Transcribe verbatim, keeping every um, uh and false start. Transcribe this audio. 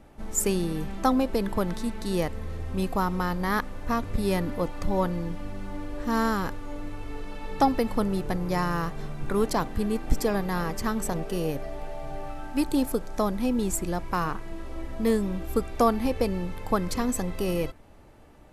สี่. ต้องไม่เป็นคนขี้เกียจมีความมานะภาคเพียรอดทน ห้า. ต้องเป็นคนมีปัญญารู้จักพินิจพิจารณาช่างสังเกตวิธีฝึกตนให้มีศิลปะ หนึ่ง. ฝึกตนให้เป็นคนช่างสังเกต